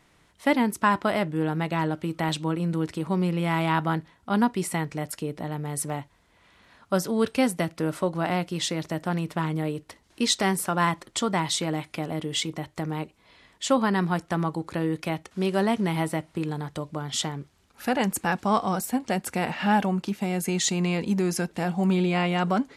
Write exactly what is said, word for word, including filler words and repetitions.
Ferenc pápa ebből a megállapításból indult ki homiliájában, a napi szentleckét elemezve. Az Úr kezdettől fogva elkísérte tanítványait, Isten szavát csodás jelekkel erősítette meg. Soha nem hagyta magukra őket, még a legnehezebb pillanatokban sem. Ferenc pápa a Szent Lecke három kifejezésénél időzött el homiliájában,